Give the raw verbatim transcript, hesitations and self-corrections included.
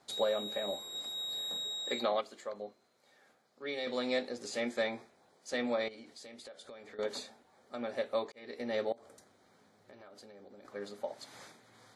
display on the panel. Acknowledge the trouble. Re-enabling it is the same thing, same way, same steps going through it. I'm going to hit OK to enable, and now it's enabled and it clears the faults.